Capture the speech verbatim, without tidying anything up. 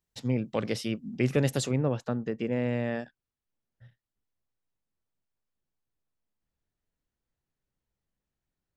mil, porque si Bitcoin está subiendo bastante, tiene...